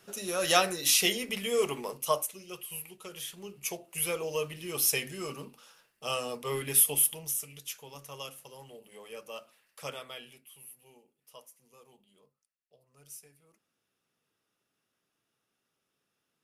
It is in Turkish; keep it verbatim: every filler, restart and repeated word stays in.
Hadi ya, yani şeyi biliyorum, tatlıyla tuzlu karışımı çok güzel olabiliyor, seviyorum. Aa, böyle soslu mısırlı çikolatalar falan oluyor ya da karamelli tuzlu tatlılar oluyor. Onları seviyorum.